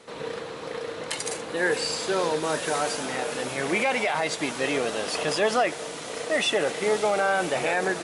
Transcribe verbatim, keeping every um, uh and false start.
There's so much awesome happening here. We got to get high-speed video of this because there's like there's shit up here going on. The hammer.